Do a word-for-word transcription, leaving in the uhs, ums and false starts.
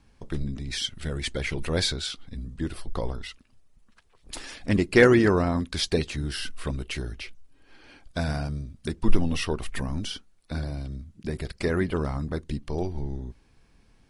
up in these very special dresses in beautiful colors. And they carry around the statues from the church. Um, they put them on a sort of thrones. Um, they get carried around by people who